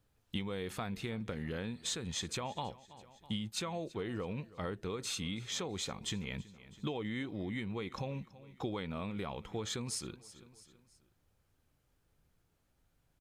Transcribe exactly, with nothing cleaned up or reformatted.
因为梵天本人甚是骄傲，以骄为荣而得其受享之年，落于五蕴未空，故未能了脱生死。